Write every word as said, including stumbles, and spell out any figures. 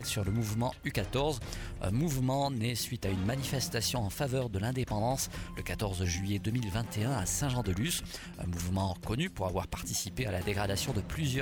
sur le mouvement U quatorze, un mouvement né suite à une manifestation en faveur de l'indépendance le quatorze juillet deux mille vingt et un à Saint-Jean-de-Luz, un mouvement connu pour avoir participé à la dégradation de plusieurs